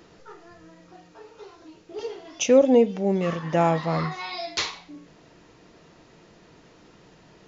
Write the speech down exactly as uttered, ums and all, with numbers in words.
черный бумер дава